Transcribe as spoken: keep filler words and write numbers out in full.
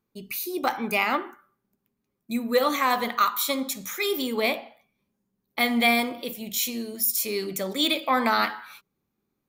the P button down, you will have an option to preview it. And then if you choose to delete it or not,